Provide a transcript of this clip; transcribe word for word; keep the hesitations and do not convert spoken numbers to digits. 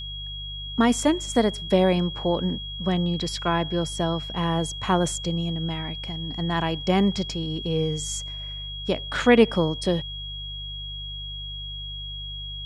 My sense is that it's very important when you describe yourself as Palestinian American, and that identity is yet critical to